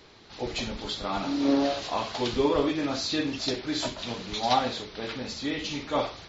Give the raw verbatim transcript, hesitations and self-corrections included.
općine Postrana. Ako dobro vidim, na sjednici je prisutno dvanaest od petnaest vijećnika,